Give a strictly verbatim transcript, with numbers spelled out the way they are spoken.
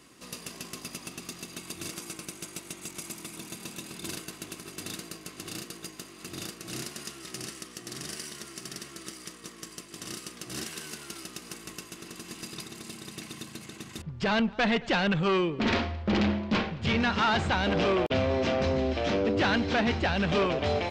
जान पहचान हो, जीना आसान हो, जान पहचान हो।